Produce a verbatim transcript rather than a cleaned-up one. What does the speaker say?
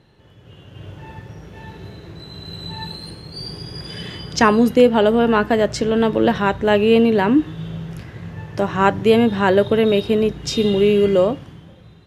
চামচ দিয়ে ভালোভাবে মাখা যাচ্ছিল না বলে হাত লাগিয়ে নিলাম। তো হাত দিয়ে আমি ভালো করে মেখে নিচ্ছি মুড়িগুলো।